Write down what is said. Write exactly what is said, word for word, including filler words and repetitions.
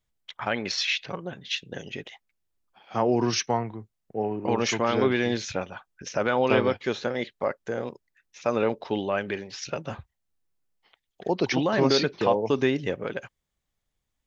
Hangisi işte onların içinde önceliğin? Ha, Oruç Mangu. O, o Orange çok güzel Mango bir birinci film. sırada. Mesela ben oraya Tabii. bakıyorsam ilk baktığım sanırım Cool Lime birinci sırada. O da Cool çok Lime böyle klasik ya o. tatlı değil ya böyle.